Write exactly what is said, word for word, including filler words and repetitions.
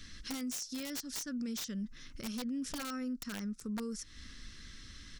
hence years of submission, a hidden flowering time for both.